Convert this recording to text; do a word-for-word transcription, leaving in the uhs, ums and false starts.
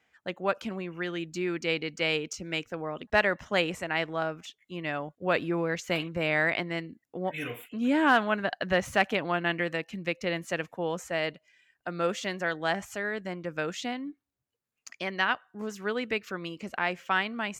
like, what can we really do day to day to make the world a better place? And I loved, you know, what you were saying there. And then, Beautiful. yeah, one of the, the second one under the convicted instead of cool said, emotions are lesser than devotion. And that was really big for me because I find my,